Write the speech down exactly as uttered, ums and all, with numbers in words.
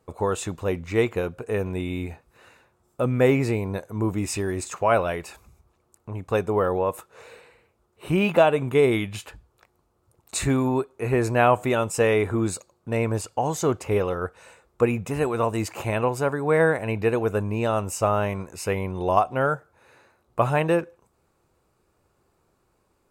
of course, who played Jacob in the amazing movie series Twilight. He played the werewolf. He got engaged to his now fiancée, whose name is also Taylor, but he did it with all these candles everywhere, and he did it with a neon sign saying Lautner behind it.